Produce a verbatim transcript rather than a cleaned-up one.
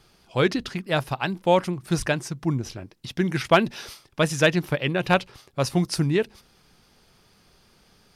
Heute trägt er Verantwortung fürs ganze Bundesland. Ich bin gespannt, was sich seitdem verändert hat, was funktioniert.